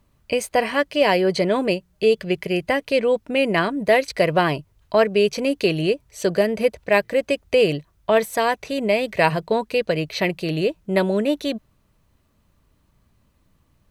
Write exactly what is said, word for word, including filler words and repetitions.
इस तरह के आयोजनों में एक विक्रेता के रूप में नाम दर्ज करवाएँ और बेचने के लिए सुगंधित प्राकृतिक तेल और साथ ही नए ग्राहकों के परीक्षण के लिए नमूने की